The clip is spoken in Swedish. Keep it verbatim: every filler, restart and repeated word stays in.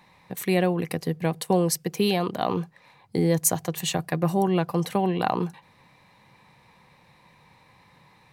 flera olika typer av tvångsbeteenden i ett sätt att försöka behålla kontrollen.